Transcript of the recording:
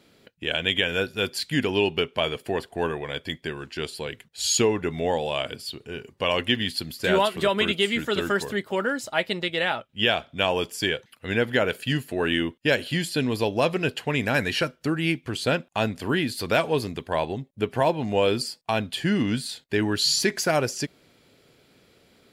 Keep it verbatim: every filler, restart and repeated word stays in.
Yeah, and again, that, that's skewed a little bit by the fourth quarter when I think they were just like so demoralized. But I'll give you some stats. Do you want, for do you want me to give you for the first quarter. three quarters? I can dig it out. Yeah, now let's see it. I mean, I've got a few for you. Yeah, Houston was eleven to twenty-nine. They shot thirty-eight percent on threes, so that wasn't the problem. The problem was on twos, they were six out of six.